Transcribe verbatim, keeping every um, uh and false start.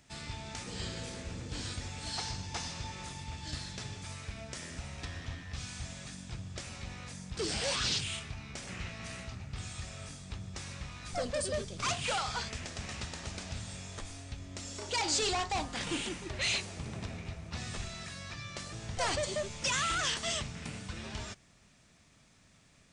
Conto su di te. Ecco! Sheila, attenta! Dati! Ah!